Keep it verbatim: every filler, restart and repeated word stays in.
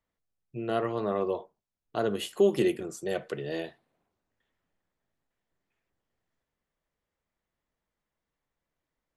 なるほど、なるほど。あ、でも飛行機で行くんですね、やっぱりね。